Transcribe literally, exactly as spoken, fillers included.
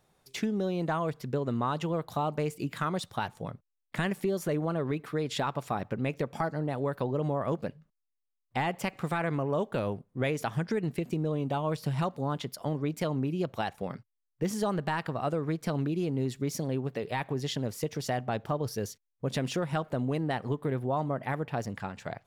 two million dollars to build a modular cloud-based e-commerce platform. Kind of feels they want to recreate Shopify, but make their partner network a little more open. Ad tech provider Moloco raised one hundred fifty million dollars to help launch its own retail media platform. This is on the back of other retail media news recently with the acquisition of CitrusAd by Publicis, which I'm sure helped them win that lucrative Walmart advertising contract.